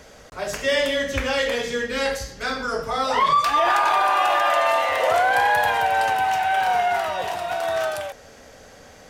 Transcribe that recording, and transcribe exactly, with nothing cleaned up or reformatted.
I stand here tonight as your next Member of Parliament.